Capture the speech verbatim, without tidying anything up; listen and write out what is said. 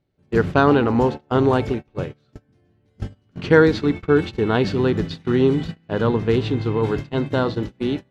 They are found in a most unlikely place. Precariously perched in isolated streams at elevations of over ten thousand feet